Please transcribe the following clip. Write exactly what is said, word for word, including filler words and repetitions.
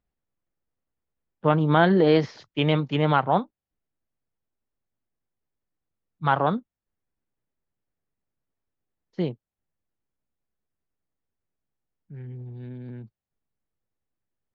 ¿Tu animal es, tiene, tiene marrón? ¿Marrón? Sí. Mm,